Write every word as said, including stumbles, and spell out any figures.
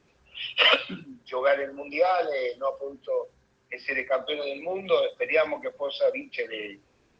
giocare il mondiale, non ha potuto essere campione del mondo, speriamo che possa vincere